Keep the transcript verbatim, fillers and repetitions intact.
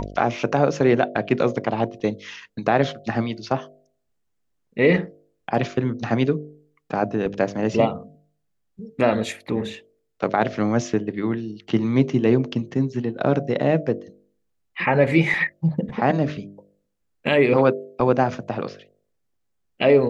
عبد الفتاح الأسري؟ لا أكيد قصدك على حد تاني. أنت عارف ابن حميدو صح؟ ايه؟ عارف فيلم ابن حميدو بتاع عاد- بتاع إسماعيل ياسين؟ لا، لا ما شفتوش. طب عارف الممثل اللي بيقول كلمتي لا يمكن تنزل الأرض أبدا؟ حنفي. حنفي. هو ايوه. هو ده عبد الفتاح الأسري. ايوه